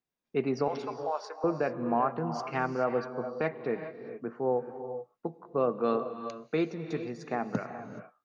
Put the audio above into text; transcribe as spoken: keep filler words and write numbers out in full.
It is also possible that Martin's camera was perfected before Puchberger patented his camera.